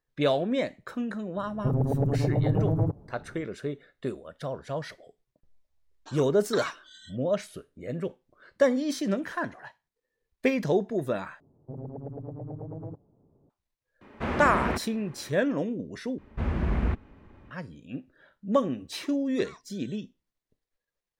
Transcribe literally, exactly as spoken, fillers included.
表面坑坑洼洼，腐蚀严重。他吹了吹，对我招了招手。有的字啊，磨损严重，但依稀能看出来。碑头部分啊，大清乾隆五十五，阿隐孟秋月祭历。